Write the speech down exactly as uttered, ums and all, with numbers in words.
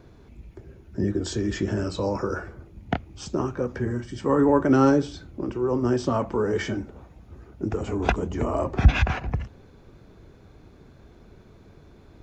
And you can see she has all her stock up here. She's very organized, runs a real nice operation, and does a real good job.